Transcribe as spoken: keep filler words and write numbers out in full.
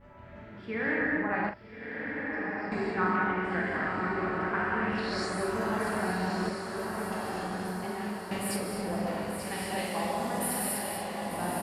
Here, what I do not have any